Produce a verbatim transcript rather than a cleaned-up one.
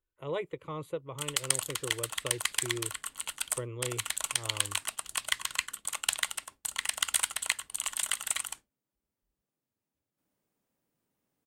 I like the concept behind it. I don't think their website's too friendly. Um,